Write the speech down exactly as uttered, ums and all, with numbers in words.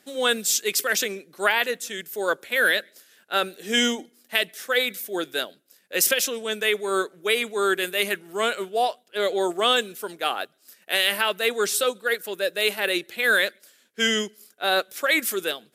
someone expressing gratitude for a parent um, who had prayed for them, especially when they were wayward and they had run, walked or run from God, and how they were so grateful that they had a parent who uh, prayed for them